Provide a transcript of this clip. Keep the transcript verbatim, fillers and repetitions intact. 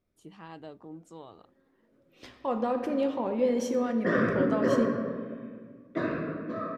其他的工作了。好的，祝你好运，希望你能投到信。